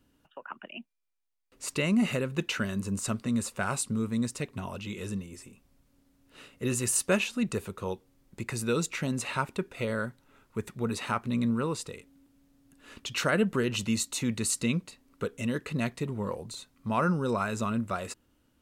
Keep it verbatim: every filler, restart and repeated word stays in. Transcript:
successful company. Staying ahead of the trends in something as fast-moving as technology isn't easy. It is especially difficult because those trends have to pair with what is happening in real estate. To try to bridge these two distinct but interconnected worlds, Modern relies on advice